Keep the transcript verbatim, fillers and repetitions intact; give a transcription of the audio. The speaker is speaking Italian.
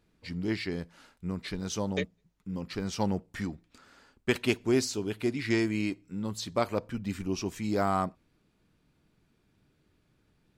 invece non ce ne sono, eh. non ce ne sono più. Perché questo? Perché dicevi non si parla più di filosofia